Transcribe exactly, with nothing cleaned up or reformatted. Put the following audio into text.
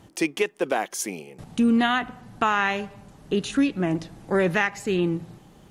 to get the vaccine. Do not buy a treatment or a vaccine